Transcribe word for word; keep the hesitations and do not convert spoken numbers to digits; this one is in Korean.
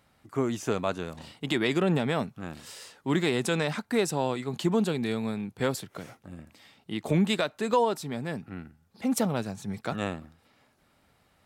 그거 있어요. 맞아요. 이게 왜 그렇냐면 네. 우리가 예전에 학교에서 이건 기본적인 내용은 배웠을 거예요. 네. 이 공기가 뜨거워지면은 음. 팽창을 하지 않습니까? 네.